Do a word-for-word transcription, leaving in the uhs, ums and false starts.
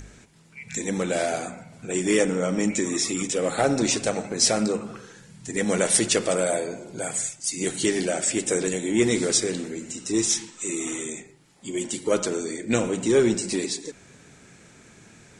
tenemos la, la idea nuevamente de seguir trabajando y ya estamos pensando, tenemos la fecha para, la, si Dios quiere, la fiesta del año que viene, que va a ser el veintitrés eh, y veinticuatro de, no, veintidós y veintitrés.